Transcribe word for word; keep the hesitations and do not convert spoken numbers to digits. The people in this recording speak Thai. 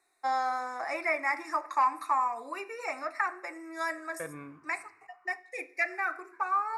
เออไอ้ไรนะที่เขาคล้องคออุ้ยพี่เห็นเขาทำเป็นเงินมาเป็นแม็กแม็กติดกันนะคุณปอ